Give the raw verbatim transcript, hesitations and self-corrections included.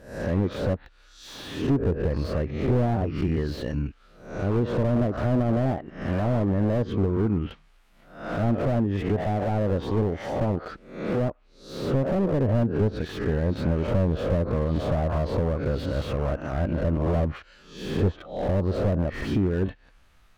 except stupid things like pure ideas, and I waste all my time on that. And now I'm in this mood, and I'm trying to just get back out of this little funk. Well, so if anybody had this experience and they were trying to start their own side hustle or business or whatnot, and then love just all of a sudden appeared,